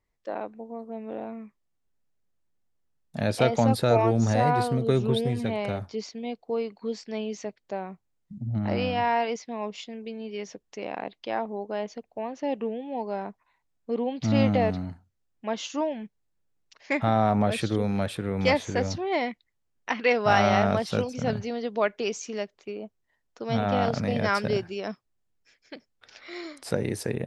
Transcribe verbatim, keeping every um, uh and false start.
किताबों का कमरा। ऐसा कौन ऐसा सा कौन रूम सा है जिसमें कोई घुस नहीं रूम है सकता? जिसमें कोई घुस नहीं सकता? अरे हम्म। यार, इसमें ऑप्शन भी नहीं दे सकते यार, क्या होगा, ऐसा कौन सा रूम होगा? Room theatre. हम्म। मशरूम। हाँ, मशरूम। मशरूम मशरूम क्या सच मशरूम। में? अरे वाह यार, हाँ, मशरूम सच की में। सब्जी मुझे बहुत टेस्टी लगती है, तो मैंने क्या हाँ, उसका नहीं, इनाम अच्छा दे है। दिया। सही है, सही है।